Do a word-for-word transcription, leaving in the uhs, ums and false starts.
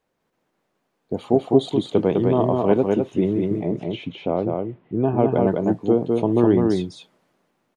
Der Fokus liegt dabei immer auf relativ wenigen Einzelschicksalen innerhalb einer Gruppe von Marines.